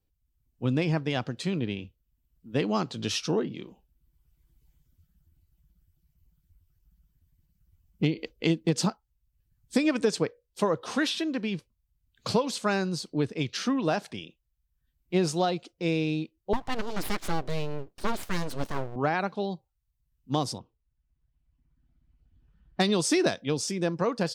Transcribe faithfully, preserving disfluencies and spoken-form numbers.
when they have the opportunity, they want to destroy you. It, it, it's think of it this way. For a Christian to be close friends with a true lefty is like a open homosexual being close friends with a radical Muslim. And you'll see that. You'll see them protest.